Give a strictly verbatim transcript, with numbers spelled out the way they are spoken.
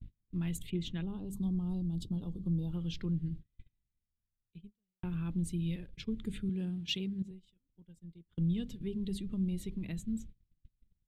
meist viel schneller als normal, manchmal auch über mehrere Stunden. Hinterher haben sie Schuldgefühle, schämen sich oder sind deprimiert wegen des übermäßigen Essens.